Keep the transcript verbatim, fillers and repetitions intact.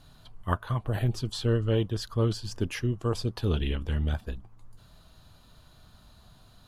Our comprehensive survey discloses the true versatility of their method.